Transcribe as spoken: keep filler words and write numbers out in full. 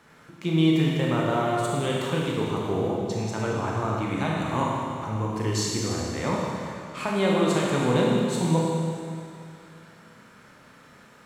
느낌이 들 때마다 손을 털기도 하고 증상을 완화하기 위한 여러 방법들을 쓰기도 하는데요. 한의학으로 살펴보는 손목